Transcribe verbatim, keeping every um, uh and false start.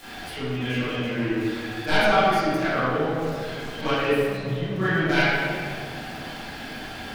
from the initial injury. That's obviously terrible, but if you bring him back